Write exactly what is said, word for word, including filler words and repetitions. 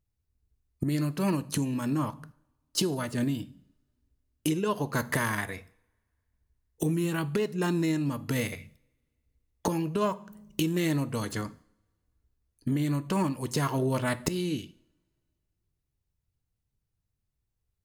Min otono ocung manok ci owaco ni iloko kakare omyero abed lanen maber kong dok ineno dojo. Min oton ochako wot atir.